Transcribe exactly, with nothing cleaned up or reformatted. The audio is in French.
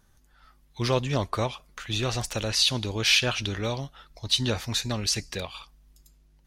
Aujourd'hui encore, plusieurs installations de recherche de l'or continuent à fonctionner dans le secteur.